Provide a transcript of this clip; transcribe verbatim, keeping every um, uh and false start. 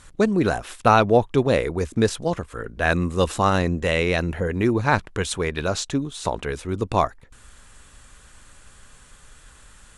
When we left, I walked away with Miss Waterford, and the fine day and her new hat persuaded us to saunter through the park.